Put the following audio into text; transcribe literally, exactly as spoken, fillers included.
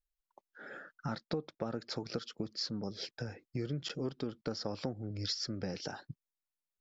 Ардууд бараг цугларч гүйцсэн бололтой, ер нь ч урьд урьдаас олон хүн ирсэн байлаа.